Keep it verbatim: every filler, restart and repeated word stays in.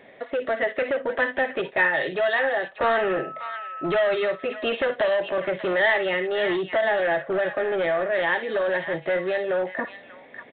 Sí, pues es que se ocupa practicar. Yo la verdad con... Yo, yo ficticio todo porque sí me daría miedito, la verdad, jugar con dinero real y luego la gente es bien loca.